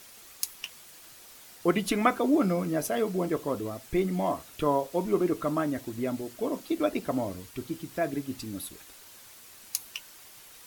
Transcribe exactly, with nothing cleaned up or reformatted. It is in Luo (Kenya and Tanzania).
Odiochieng' ma kawuono Nyasaye obuonjo kodwa, piny mor, to obiro bedo kama nyaka odhiambo. Koro kidwa dhi kamoro to kik ithagri gi ting'o osweto.